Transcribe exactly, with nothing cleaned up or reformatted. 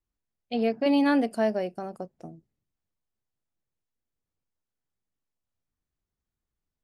え、逆になんで海外行かなかったの？